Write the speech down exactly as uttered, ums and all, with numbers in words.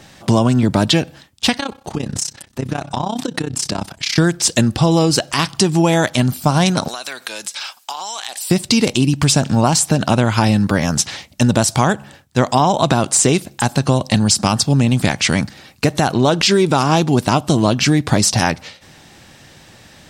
Blowing your budget? Check out Quince. They've got all the good stuff, shirts and polos, activewear, and fine leather goods, all at fifty to eighty percent less than other high-end brands. And the best part? They're all about safe, ethical, and responsible manufacturing. Get that luxury vibe without the luxury price tag.